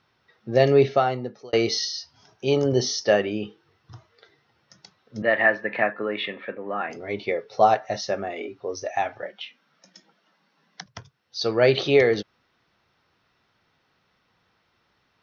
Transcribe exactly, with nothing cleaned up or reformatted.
Then we find the place in the study that has the calculation for the line right here. Plot S M A equals the average. So right here is